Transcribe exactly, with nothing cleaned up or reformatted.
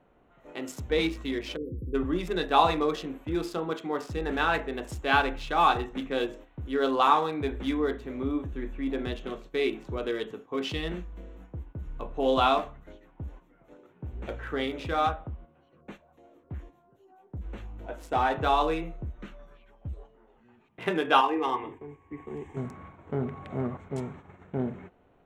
and space to your shot. The reason a dolly motion feels so much more cinematic than a static shot is because you're allowing the viewer to move through three-dimensional space, whether it's a push-in, a pull-out, a crane shot, a side dolly, and the Dolly Llama.